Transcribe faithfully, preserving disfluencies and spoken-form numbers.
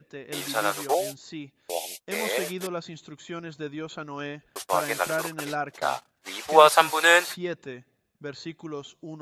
el diluvio en sí. Hemos seguido las instrucciones de Dios a Noé para entrar en el arca. siete, versículos uno